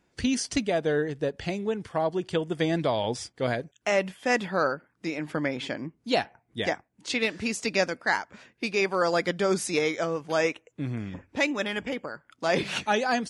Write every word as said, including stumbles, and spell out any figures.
pieced together that Penguin probably killed the Vandals. Go ahead. Ed fed her the information. Yeah. Yeah. Yeah. She didn't piece together crap. He gave her like a dossier of like mm-hmm. Penguin in a paper. Like I, I'm